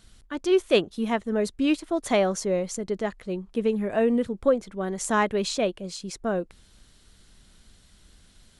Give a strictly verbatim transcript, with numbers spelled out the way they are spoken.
"I do think you have the most beautiful tail, sir," said the duckling, giving her own little pointed one a sideways shake as she spoke.